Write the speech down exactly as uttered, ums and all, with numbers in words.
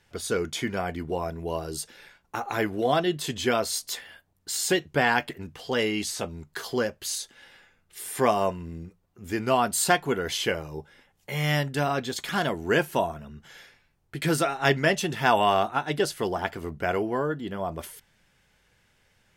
Episode two ninety-one was I, I wanted to just sit back and play some clips from the Non Sequitur show and uh, just kind of riff on them. Because I, I mentioned how, uh, I guess for lack of a better word, you know, I'm a... F-